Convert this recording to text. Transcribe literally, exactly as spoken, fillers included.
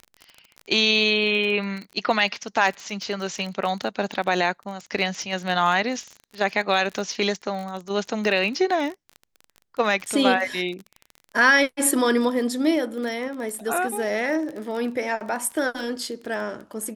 E, e como é que tu tá te sentindo assim pronta para trabalhar com as criancinhas menores? Já que agora tuas filhas estão, as duas estão grandes, né? Como é que tu Sim. vai? Ai, Simone, morrendo de medo, né? Mas se Deus Ah, quiser, eu vou empenhar bastante para conseguir